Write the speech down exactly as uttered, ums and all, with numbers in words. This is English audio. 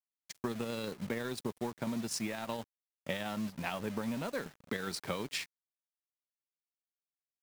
for the Bears before coming to Seattle, and now they bring another Bears coach.